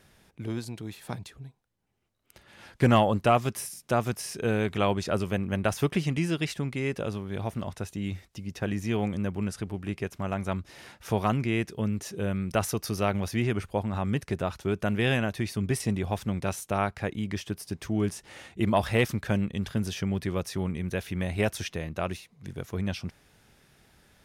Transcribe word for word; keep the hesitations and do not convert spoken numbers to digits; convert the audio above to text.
lösen durch Feintuning. Genau, und da wird, da wird, äh, glaube ich, also wenn, wenn das wirklich in diese Richtung geht, also wir hoffen auch, dass die Digitalisierung in der Bundesrepublik jetzt mal langsam vorangeht und ähm, das sozusagen, was wir hier besprochen haben, mitgedacht wird, dann wäre ja natürlich so ein bisschen die Hoffnung, dass da K I-gestützte Tools eben auch helfen können, intrinsische Motivationen eben sehr viel mehr herzustellen. Dadurch, wie wir vorhin ja schon